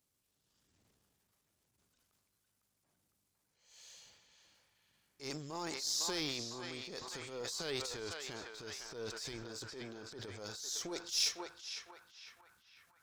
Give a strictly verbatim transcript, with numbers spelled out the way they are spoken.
It might seem, when we get to verse eight of chapter thirteen, there's been a bit of a switch